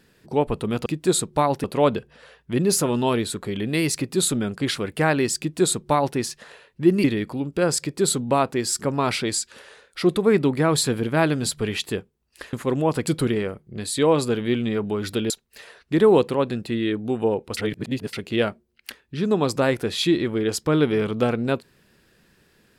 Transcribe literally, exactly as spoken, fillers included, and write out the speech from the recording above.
Kuopa tuomet kiti su paltai atrodė. Vieni savanoriai su kailiniais, kiti su menkai švarkeliais, kiti su paltais, vieni į klumpes, kiti su batais, kamašais. Šautuvai daugiausia virvelėmis parišti. Informuota kiti turėjo, nes jos dar Vilniuje buvo iš dalis. Geriau atrodintieji buvo pašaidyti šakyje. Žinomas daiktas ši įvairiaspalvė ir dar net